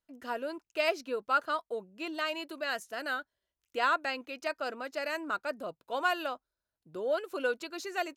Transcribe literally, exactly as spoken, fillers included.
घालून कॅश घेवपाक हांव ओग्गी लायनींत उबें आसतना त्या बँकेच्या कर्मचाऱ्यान म्हाका धपको मारलो. दोन फुलोवचीं कशीं जालीं तीं.